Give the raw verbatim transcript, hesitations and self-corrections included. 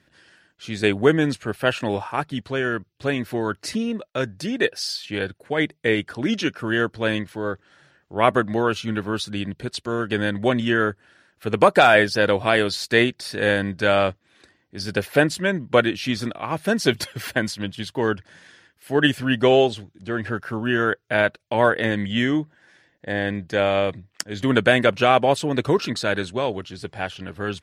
She's a women's professional hockey player playing for Team Adidas. She had quite a collegiate career playing for Robert Morris University in Pittsburgh, and then one year for the Buckeyes at Ohio State, and uh, is a defenseman, but it, she's an offensive defenseman. She scored forty-three goals during her career at R M U, and uh, is doing a bang-up job also on the coaching side as well, which is a passion of hers.